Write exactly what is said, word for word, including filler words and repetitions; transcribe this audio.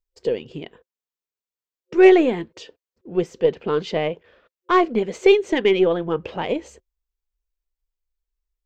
it's doing here. Brilliant, whispered Planchet. I've never seen so many all in one place.